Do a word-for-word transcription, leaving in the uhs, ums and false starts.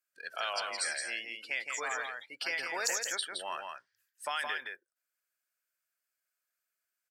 If that's oh, okay. he, he can't, he can't quit it. He can't, can't quit it. Just, just one. Find, Find it. it.